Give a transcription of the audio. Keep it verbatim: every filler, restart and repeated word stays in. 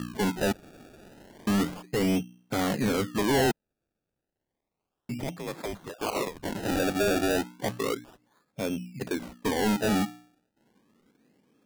uh, you know, the role people are supposed to have and then the role operates. And it is, you know, and